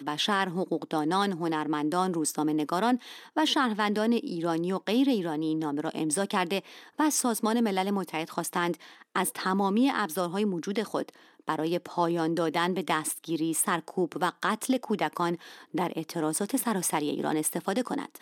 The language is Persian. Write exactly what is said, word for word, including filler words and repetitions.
بشر، حقوقدانان، هنرمندان، روزنامه‌نگاران و شهروندان ایرانی و غیر ایرانی این نامه را امضا کرده و از سازمان ملل متحد خواستند از تمامی ابزارهای موجود خود برای پایان دادن به دستگیری، سرکوب و قتل کودکان در اعتراضات سراسری ایران استفاده کند.